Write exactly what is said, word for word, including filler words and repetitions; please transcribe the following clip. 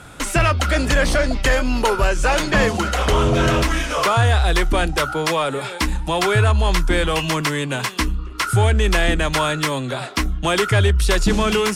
Baya alipanda powalo mwawera mwampelo munwina foni naena mwanyonga mwalika lipsha chimolu